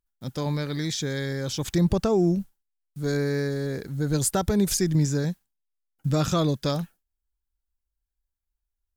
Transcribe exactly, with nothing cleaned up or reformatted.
אתה אומר לי שהשופטים פה טעו, ו- וורסטאפן הפסיד מזה, ואכל אותה.